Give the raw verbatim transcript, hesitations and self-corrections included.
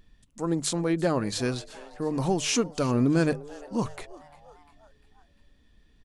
running somebody down, he says. He'll run the whole shoot down in a minute. Look.